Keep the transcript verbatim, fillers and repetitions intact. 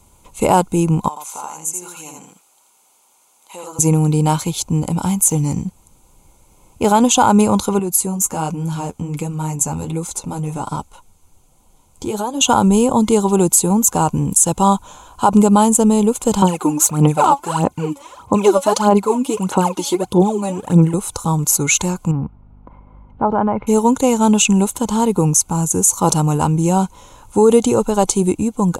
für Erdbebenopfer in Syrien. Hören Sie nun die Nachrichten im Einzelnen. Iranische Armee und Revolutionsgarden halten gemeinsame Luftmanöver ab. Die iranische Armee und die Revolutionsgarden Sepah haben gemeinsame Luftverteidigungsmanöver abgehalten, um ihre Verteidigung gegen feindliche Bedrohungen im Luftraum zu stärken. Laut einer Erklärung der iranischen Luftverteidigungsbasis Khatam al-Anbiya wurde die operative Übung